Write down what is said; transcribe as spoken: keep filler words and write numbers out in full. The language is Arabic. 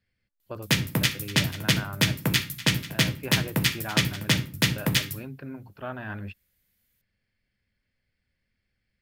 خطط مستقبلية، إن أنا عن نفسي آآ في حاجات كتيرة عاوز أعملها في المستقبل، ويمكن من كترها أنا يعني مش